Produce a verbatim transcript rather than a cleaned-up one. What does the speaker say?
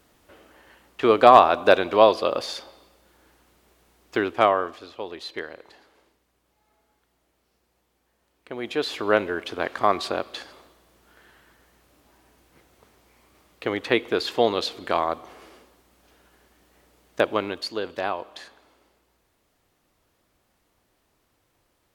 to a God that indwells us through the power of his Holy Spirit. Can we just surrender to that concept? Can we take this fullness of God that when it's lived out,